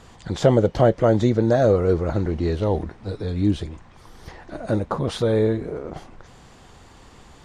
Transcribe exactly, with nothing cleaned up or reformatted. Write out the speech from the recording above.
And some of the pipelines even now are over one hundred years old that they're using. And of course they... Uh,